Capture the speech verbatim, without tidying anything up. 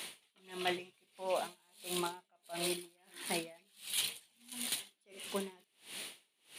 Namalingki po ang ating mga kapamilya. Ayan. Check po natin.